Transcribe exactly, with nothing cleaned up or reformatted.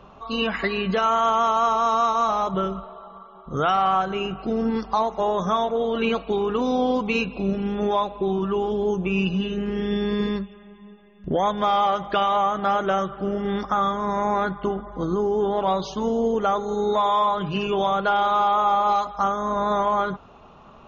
حجاب ذلكم أطهر لقلوبكم وقلوبهم وما كان لكم أن تؤذوا رسول الله ولا أن